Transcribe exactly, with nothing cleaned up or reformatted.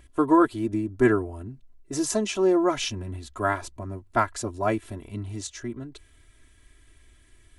For Gorky, the bitter one, is essentially a Russian in his grasp on the facts of life and in his treatment.